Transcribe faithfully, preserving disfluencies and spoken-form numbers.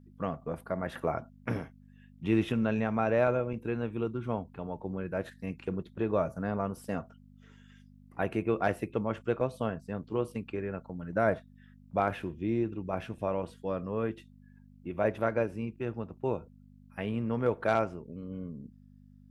Pronto, vai ficar mais claro. Dirigindo na linha amarela, eu entrei na Vila do João, que é uma comunidade que tem aqui, que é muito perigosa, né? Lá no centro. Aí, que que eu, aí você tem que tomar as precauções. Você entrou sem querer na comunidade, baixa o vidro, baixa o farol se for à noite, e vai devagarzinho e pergunta, pô, aí no meu caso, um,